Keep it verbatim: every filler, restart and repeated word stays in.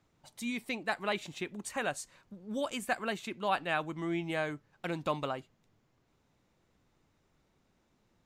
do you think that relationship will tell us? What is that relationship like now with Mourinho and Ndombele?